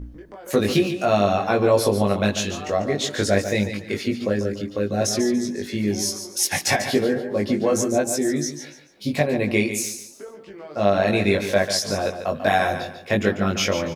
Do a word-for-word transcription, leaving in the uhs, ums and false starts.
For the Heat, uh, I would also want to mention Dragic, because I think if he plays like he played last series, if he is spectacular like he was in that series, he kind of negates uh, any of the effects that a bad Kendrick Nunn showing